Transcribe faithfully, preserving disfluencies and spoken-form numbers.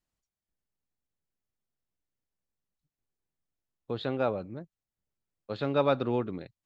होशंगाबाद में? होशंगाबाद रोड में?